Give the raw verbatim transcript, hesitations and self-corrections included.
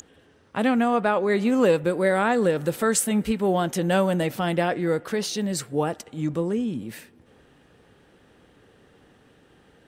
I don't know about where you live, but where I live, the first thing people want to know when they find out you're a Christian is what you believe.